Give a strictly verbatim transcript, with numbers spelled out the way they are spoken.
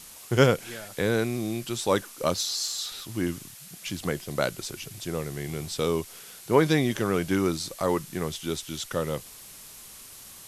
yeah. And just like us, we've she's made some bad decisions. You know what I mean? And so the only thing you can really do is I would, you know, just just kind of